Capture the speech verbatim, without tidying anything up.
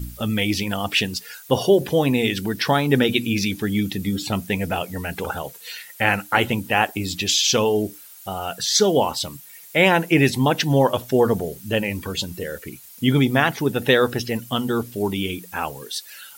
amazing options. The whole point is we're trying to make it easy for you to do something about your mental health. And I think that is just so, uh, so awesome. And it is much more affordable than in-person therapy. You can be matched with a therapist in under forty-eight hours.